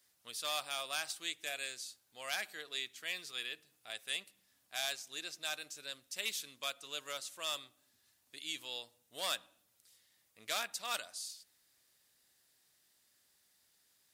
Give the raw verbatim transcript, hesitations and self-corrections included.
We saw how last week that is more accurately translated, I think, as lead us not into temptation, but deliver us from the evil one. And God taught us